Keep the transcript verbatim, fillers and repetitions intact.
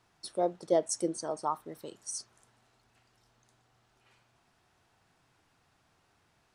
Scrub the dead skin cells off your face.